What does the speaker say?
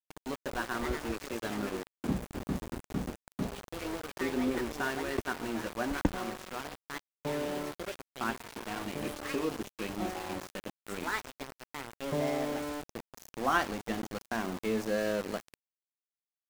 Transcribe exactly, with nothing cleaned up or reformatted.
look at the hammers and you see them move. See them moving sideways, that means that when that hammer strikes, five percent down, it hits two of the strings instead of three. Slightly gentler sound. Here's a